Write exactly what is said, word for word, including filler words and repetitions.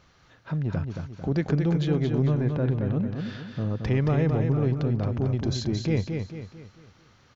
합니다. 합니다. 고대 근동 지역의 문헌에 따르면 어, 대마에 머물러 있던 나보니두스에게